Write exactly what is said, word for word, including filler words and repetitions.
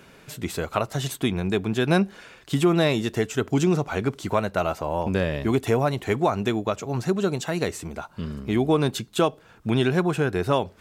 수도 있어요. 갈아타실 수도 있는데 문제는 기존의 이제 대출의 보증서 발급 기관에 따라서 네. 이게 대환이 되고 안 되고가 조금 세부적인 차이가 있습니다. 음. 요거는 직접 문의를 해보셔야 돼서